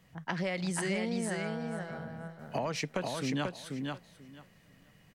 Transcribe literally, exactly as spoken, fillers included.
à réaliser, à réaliser euh... Oh, j'ai pas de oh, souvenir. J'ai pas de souvenir.